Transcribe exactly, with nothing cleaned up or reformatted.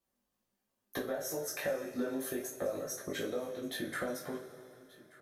The vessels carried little fixed ballast, which allowed them to transport